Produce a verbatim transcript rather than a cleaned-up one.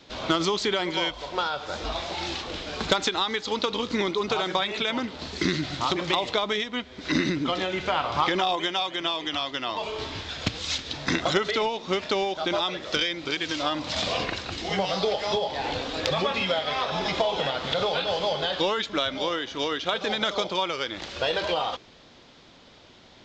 Na, suchst dir deinen Griff. Du kannst den Arm jetzt runterdrücken und unter dein Bein klemmen. Zum Aufgabehebel. Genau, genau, genau, genau, genau. Hüfte hoch, Hüfte hoch, den Arm drehen, dreh dir den Arm. Ruhig bleiben, ruhig, ruhig. Halt den in der Kontrolle, René.